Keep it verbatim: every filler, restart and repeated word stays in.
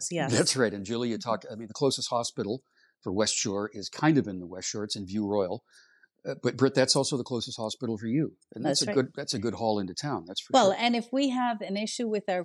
yes. That's right. And Julie, you talked, I mean, the closest hospital for West Shore is kind of in the West Shore. It's in View Royal. Uh, but Britt, that's also the closest hospital for you. And that's, that's a right. good, that's a good haul into town. That's for well, sure. Well, and if we have an issue with our